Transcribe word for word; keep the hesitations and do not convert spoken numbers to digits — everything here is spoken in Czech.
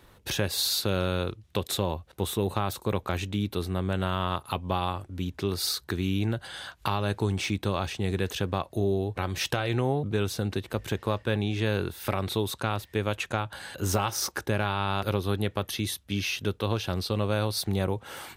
přes to, co poslouchá skoro každý, to znamená ABBA, Beatles, Queen, ale končí to až někde třeba u Rammsteinu. Byl jsem teďka překvapený, že francouzská zpěvačka Zaz, která rozhodně patří spíš do toho šansonového směru,